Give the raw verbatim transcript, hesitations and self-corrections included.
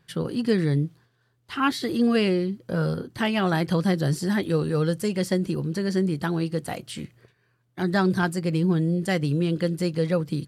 说一个人他是因为呃他要来投胎转世，他有有了这个身体，我们这个身体当为一个载具，让让他这个灵魂在里面跟这个肉体